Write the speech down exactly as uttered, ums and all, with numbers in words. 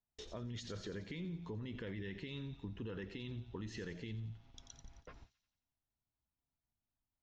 Administrazioarekin, komunikabideekin, kulturarekin, poliziarekin...